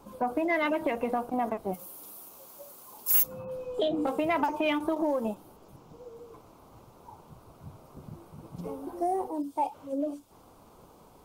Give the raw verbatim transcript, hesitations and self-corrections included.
Sofina nak baca? Okey, Sofina baca. Okay. Sofina baca yang suhu ni. Angka empat puluh.